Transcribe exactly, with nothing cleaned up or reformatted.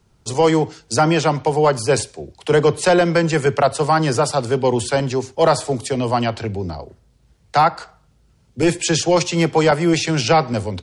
Rozwoju zamierzam powołać zespół, którego celem będzie wypracowanie zasad wyboru sędziów oraz funkcjonowania Trybunału. Tak, by w przyszłości nie pojawiły się żadne wątpliwości.